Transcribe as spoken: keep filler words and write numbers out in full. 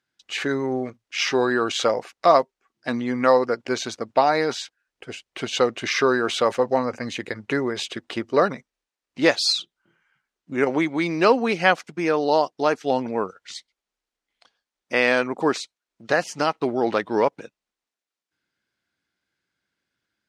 to shore yourself up, and you know that this is the bias, to, to so to shore yourself up, one of the things you can do is to keep learning. Yes. You know, we, we know we have to be a lo- lifelong learners. And, of course, that's not the world I grew up in.